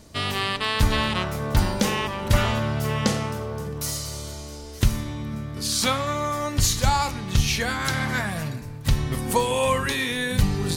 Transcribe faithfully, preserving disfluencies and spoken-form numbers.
The sun started to shine before it was